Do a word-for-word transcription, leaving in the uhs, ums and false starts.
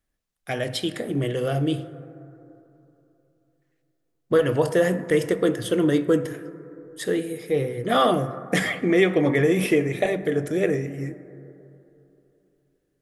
a la chica y me lo da a mí. Bueno, vos te, das- te diste cuenta, yo no me di cuenta. Yo dije, no, medio como que le dije, dejá de pelotudear. Y-